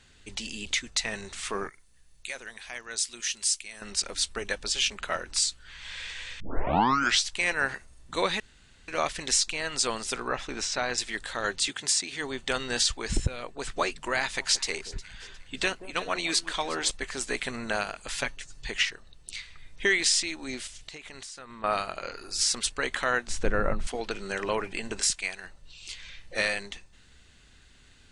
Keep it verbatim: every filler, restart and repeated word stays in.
D E two ten for gathering high-resolution scans of spray deposition cards. Your scanner, go ahead and put it off into scan zones that are roughly the size of your cards. You can see here we've done this with uh, with white graphics tape. You don't you don't want to use colors because they can uh, affect the picture. Here you see we've taken some uh, some spray cards that are unfolded and they're loaded into the scanner, and